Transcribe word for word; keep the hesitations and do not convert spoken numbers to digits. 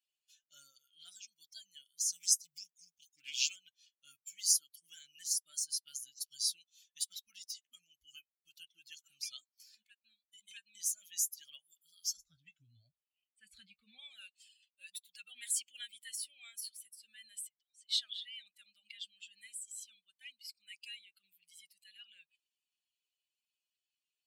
Euh, la région Bretagne s'investit beaucoup pour que les jeunes euh, puissent trouver un espace, espace d'expression, espace politique même, on pourrait peut-être le dire ah, comme oui, ça, complètement, et, complètement. Et, et s'investir. Alors, ça se traduit comment ? Ça se traduit comment euh, euh, Tout d'abord, merci pour l'invitation hein, sur cette semaine assez dense et chargée en termes d'engagement jeunesse ici en Bretagne, puisqu'on accueille, comme vous le disiez tout à l'heure, le